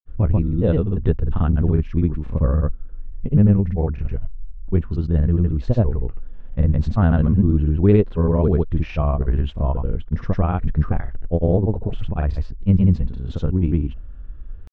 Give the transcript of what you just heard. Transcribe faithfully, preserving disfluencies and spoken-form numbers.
for he lived at the time in which we refer, in Middle Georgia, which was then newly settled, and Simon, whose wits were always too sharp for his father's, contrived to contract all the course of instances of reach.